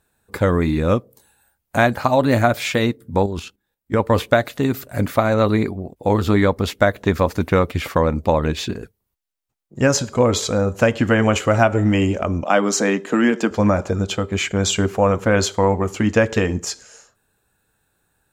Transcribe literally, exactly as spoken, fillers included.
career and how they have shaped both your perspective and finally also your perspective of the Turkish foreign policy. Yes, of course. Uh, thank you very much for having me. Um, I was a career diplomat in the Turkish Ministry of Foreign Affairs for over three decades.